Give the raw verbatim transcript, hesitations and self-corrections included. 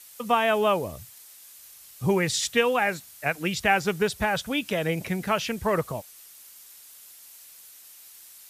Vailoa, who is still, as at least as of this past weekend, in concussion protocol.